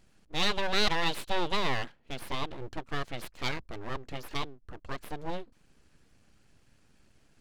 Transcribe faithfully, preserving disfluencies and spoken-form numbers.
Well, the ladder is still there, he said, and took off his cap and rubbed his head perplexedly.